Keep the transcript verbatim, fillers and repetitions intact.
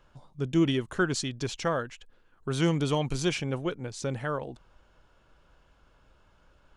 the duty of courtesy discharged, resumed his own position of witness and herald.